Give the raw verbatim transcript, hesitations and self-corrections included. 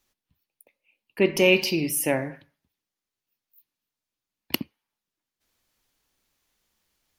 Good day to you, sir.